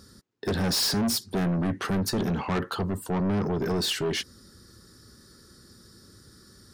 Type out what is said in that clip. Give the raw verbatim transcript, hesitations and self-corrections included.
It has since been reprinted in hardcover format with illustrations.